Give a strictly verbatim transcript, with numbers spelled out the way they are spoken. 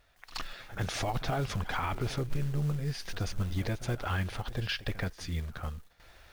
Ein Vorteil von Kabelverbindungen ist, dass man jederzeit einfach den Stecker ziehen kann.